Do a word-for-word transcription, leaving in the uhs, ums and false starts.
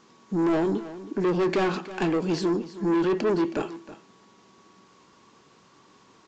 Morne, le regard à l'horizon, ne répondait pas.